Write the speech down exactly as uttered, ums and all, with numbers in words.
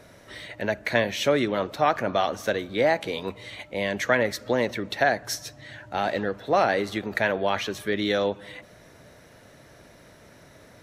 and I kind of show you what I'm talking about instead of yakking and trying to explain it through text uh, and replies, you can kind of watch this video